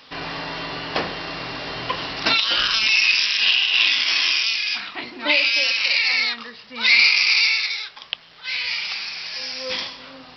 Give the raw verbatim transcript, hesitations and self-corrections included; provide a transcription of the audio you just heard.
I know. I understand.